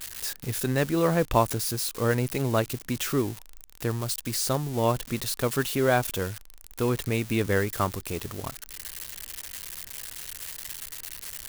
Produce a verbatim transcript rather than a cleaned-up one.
If the nebular hypothesis or anything like it be true, there must be some law to be discovered hereafter, though it may be a very complicated one.